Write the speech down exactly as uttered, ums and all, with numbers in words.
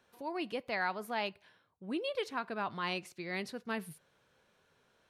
Before we get there, I was like, we need to talk about my experience with my